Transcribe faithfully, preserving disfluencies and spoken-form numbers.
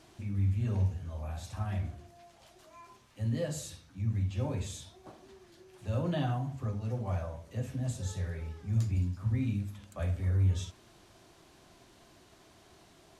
be revealed in the last time. In this you rejoice, though now for a little while, if necessary, you have been grieved by various